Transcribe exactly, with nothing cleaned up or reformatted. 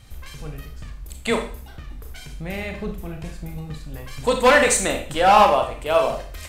Politics. क्यों? मैं खुद पॉलिटिक्स में हूँ इसलिए। खुद पॉलिटिक्स में? क्या बात है, क्या बात है।